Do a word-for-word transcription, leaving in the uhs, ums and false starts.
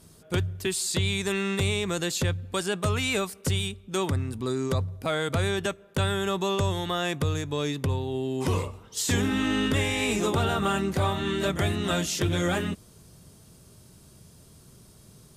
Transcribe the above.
Put to sea, the name of the ship was a Billy of Tea. The winds blew up her bow, dipped down, oh below my bully boys blow. Soon may the Wellerman come to bring us sugar and